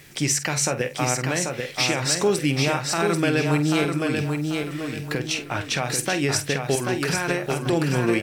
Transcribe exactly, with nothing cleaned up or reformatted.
închis casa de arme și a scos din ea armele mâniei lui, căci aceasta este o lucrare a Domnului.